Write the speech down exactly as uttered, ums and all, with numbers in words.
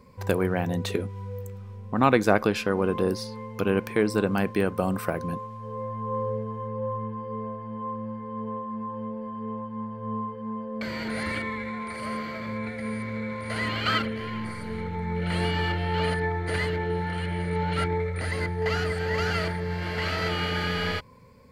that we ran into. We're not exactly sure what it is, but it appears that it might be a bone fragment.